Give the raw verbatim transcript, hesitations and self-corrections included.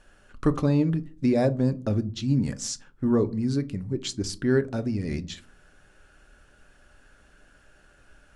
proclaimed the advent of a genius who wrote music in which the spirit of the age